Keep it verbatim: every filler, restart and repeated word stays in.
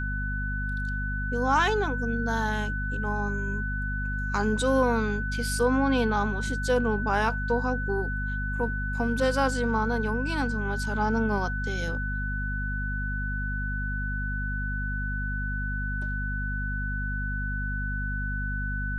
유아이는 근데 이런 안 좋은 뒷소문이나 뭐 실제로 마약도 하고 그런 범죄자지만은 연기는 정말 잘하는 것 같아요.